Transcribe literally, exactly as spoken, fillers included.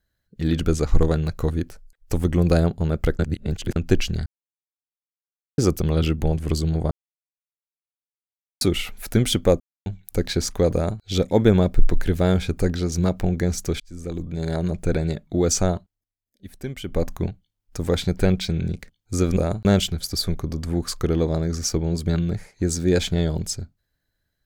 i liczbę zachorowań na COVID, to wyglądają one praktycznie identycznie. Za tym leży błąd w rozumowaniu. Cóż, w tym przypadku tak się składa, że obie mapy pokrywają się także z mapą gęstości zaludnienia na terenie U S A. I w tym przypadku to właśnie ten czynnik zewnętrzny w stosunku do dwóch skorelowanych ze sobą zmiennych jest wyjaśniający.